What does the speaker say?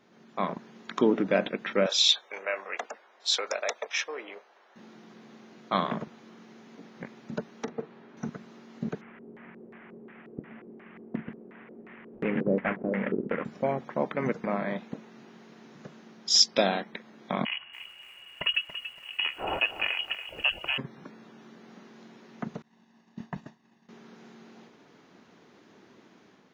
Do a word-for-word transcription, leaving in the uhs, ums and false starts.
um, go to that address in memory so that I can show you. Um, seems like I'm having a little bit of problem with my stack. Um,